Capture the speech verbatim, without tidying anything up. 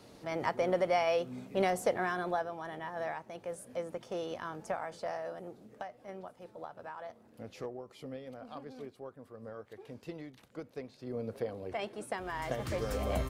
And at the end of the day, you know, sitting around and loving one another, I think is, is the key um, to our show and what, and what people love about it. It sure works for me, and obviously it's working for America. Continued good things to you and the family. Thank you so much. Thank I appreciate it.